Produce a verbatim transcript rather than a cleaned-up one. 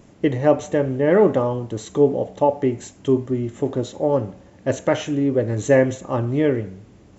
It helps them narrow down the scope of topics to be focused on, especially when exams are nearing.